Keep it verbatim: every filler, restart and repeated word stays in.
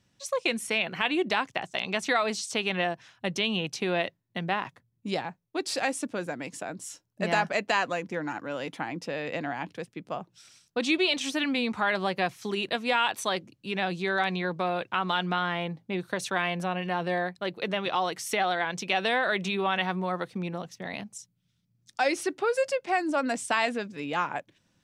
Just like insane. How do you dock that thing? I guess you're always just taking a, a dinghy to it and back. Yeah, which I suppose that makes sense. At yeah. that at that length, you're not really trying to interact with people. Would you be interested in being part of like a fleet of yachts? Like, you know, you're on your boat, I'm on mine, maybe Chris Ryan's on another, like, and then we all like sail around together? Or do you want to have more of a communal experience? I suppose it depends on the size of the yacht.